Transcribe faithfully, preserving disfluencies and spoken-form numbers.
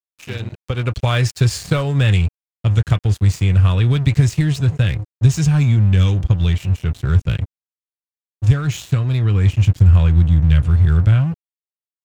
but it applies to so many of the couples we see in Hollywood, because here's the thing. This is how you know publicationships are a thing. There are so many relationships in Hollywood you never hear about